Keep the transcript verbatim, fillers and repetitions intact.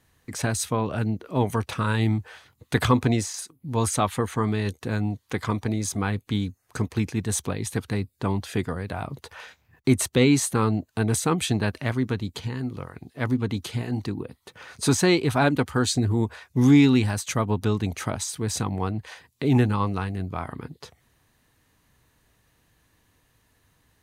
successful, and over time the companies will suffer from it, and the companies might be completely displaced if they don't figure it out. It's based on an assumption that everybody can learn, everybody can do it. So say if I'm the person who really has trouble building trust with someone in an online environment,